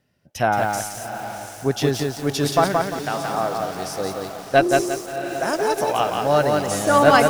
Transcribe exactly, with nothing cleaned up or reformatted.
tax, which, which is which is five hundred thousand dollars, obviously. That's that's, that's, that's, that's a lot of money. money. So that, much